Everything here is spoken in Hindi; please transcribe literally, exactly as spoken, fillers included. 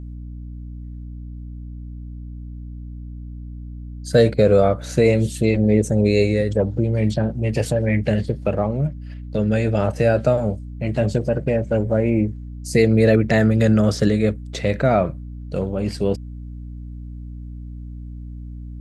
सही कह रहे हो आप। सेम सेम मेरे संग भी यही है। जब भी मैं इंटर्न मैं जैसे मैं इंटर्नशिप कर रहा हूँ तो मैं वहां से आता हूँ इंटर्नशिप करके, तब भाई सेम मेरा भी टाइमिंग है नौ से लेके छः का। तो वही सुबह